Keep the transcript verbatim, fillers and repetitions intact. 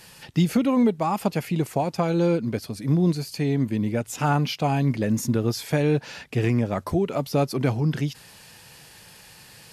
Die Fütterung mit Barf hat ja viele Vorteile. Ein besseres Immunsystem, weniger Zahnstein, glänzenderes Fell, geringerer Kotabsatz und der Hund riecht